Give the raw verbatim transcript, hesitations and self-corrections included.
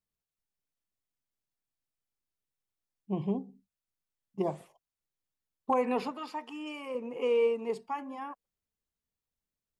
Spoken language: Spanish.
Ujú, ya. Pues nosotros aquí en, en España